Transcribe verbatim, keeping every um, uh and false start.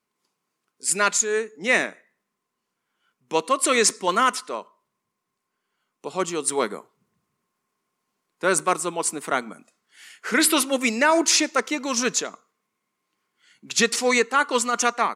znaczy nie. Bo to, co jest ponadto, pochodzi od złego. To jest bardzo mocny fragment. Chrystus mówi, naucz się takiego życia, gdzie twoje tak oznacza tak.